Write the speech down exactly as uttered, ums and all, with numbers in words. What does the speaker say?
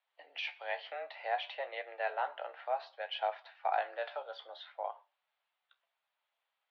Entsprechend herrscht hier neben der Land- und Forstwirtschaft vor allem der Tourismus vor.